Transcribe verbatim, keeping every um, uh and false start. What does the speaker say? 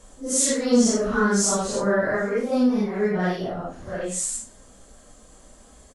Mister Green took upon himself to order everything and everybody about the place.